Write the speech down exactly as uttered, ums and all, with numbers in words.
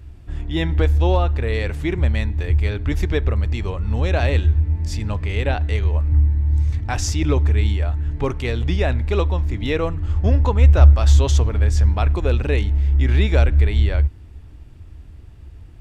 y empezó a creer firmemente que el príncipe prometido no era él, sino que era Egon. Así lo creía, porque el día en que lo concibieron, un cometa pasó sobre el desembarco del rey y Rhaegar creía